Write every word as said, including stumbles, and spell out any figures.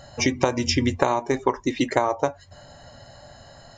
città di Civitate fortificata